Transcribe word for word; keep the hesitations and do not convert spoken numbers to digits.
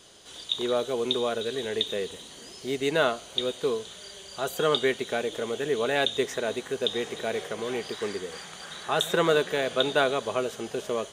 ಇವಾಗ ಒಂದು ವಾರದಲ್ಲಿ ನಡೀತಾ ಇದೆ. ಈ ದಿನ ಇವತ್ತು ಆಶ್ರಮ ಭೇಟಿ ಕಾರ್ಯಕ್ರಮದಲ್ಲಿ ವಲಯಾಧ್ಯಕ್ಷರ ಅಧಿಕೃತ ಭೇಟಿ ಕಾರ್ಯಕ್ರಮವನ್ನು ಇಟ್ಟುಕೊಂಡಿದ್ದೇವೆ. ಆಶ್ರಮದಕ್ಕೆ ಬಂದಾಗ ಬಹಳ ಸಂತೋಷವಾಗ್ತದೆ.